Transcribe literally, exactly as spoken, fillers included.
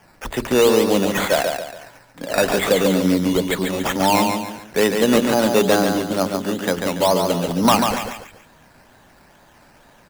particularly when it's set. As I said, when they maybe get two weeks long, they, then they kind of go down and, you know, some drink cravings don't bother them as much.